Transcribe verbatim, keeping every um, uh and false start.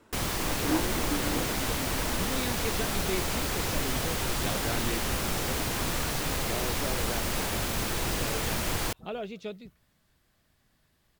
Noi anche Gianni Betti, che saluto. Ciao Gianni. Ciao, ciao ragazzi. Allora Ciccio, ti...